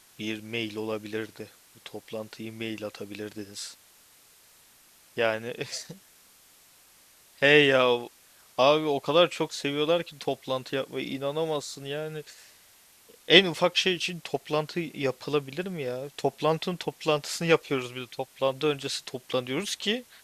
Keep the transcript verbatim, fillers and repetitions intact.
bir mail olabilirdi. Bu toplantıyı mail atabilirdiniz. Yani hey ya abi o kadar çok seviyorlar ki toplantı yapmayı inanamazsın yani. En ufak şey için toplantı yapılabilir mi ya? Toplantının toplantısını yapıyoruz bir de toplantı öncesi toplanıyoruz ki